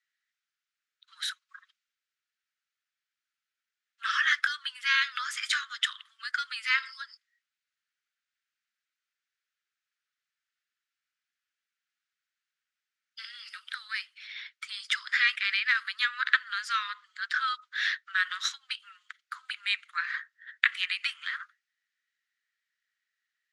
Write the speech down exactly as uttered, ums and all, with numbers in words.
Ôi giời, nó là cơm mình rang, nó sẽ cho vào trộn cùng với cơm mình rang luôn. Ừm, đúng rồi. Thì trộn hai cái đấy vào với nhau á, ăn nó giòn, nó thơm mà nó không bị không bị mềm quá. Ăn cái đấy đỉnh lắm.